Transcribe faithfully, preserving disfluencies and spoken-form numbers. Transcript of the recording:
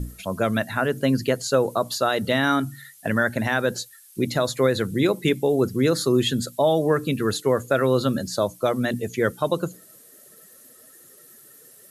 government. How did things get so upside down? At American Habits, we tell stories of real people with real solutions, all working to restore federalism and self-government. If you're a public